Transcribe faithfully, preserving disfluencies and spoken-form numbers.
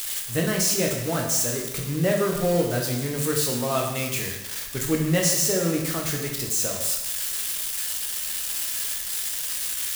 then I see at once that it could never hold as a universal law of nature, which would necessarily contradict itself.